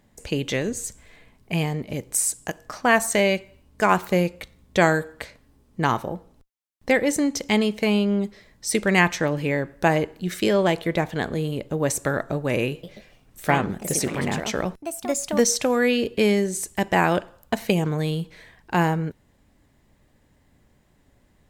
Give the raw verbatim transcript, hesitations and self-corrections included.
pages, and it's a classic, gothic, dark novel. There isn't anything supernatural here, but you feel like you're definitely a whisper away from, from the, the supernatural. supernatural. The, sto- the, sto- the story is about a family. Um,